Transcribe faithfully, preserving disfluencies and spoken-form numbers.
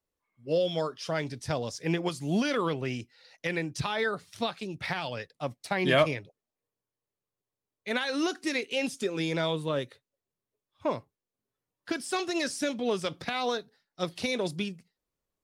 Walmart trying to tell us? And it was literally an entire fucking pallet of tiny yep. candles. And I looked at it instantly and I was like, huh, could something as simple as a pallet of candles be